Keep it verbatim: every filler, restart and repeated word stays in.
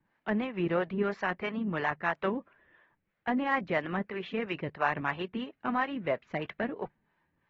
અને વિરોધીઓ સાથેની મુલાકાતો અને આ જનમત વિશે વિગતવાર માહિતી અમારી વેબસાઇટ પર